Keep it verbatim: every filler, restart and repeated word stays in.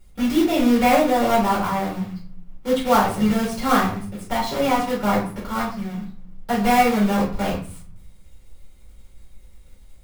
Indeed, they knew very little about Ireland, which was, in those times, especially as regards the continent, a very remote place.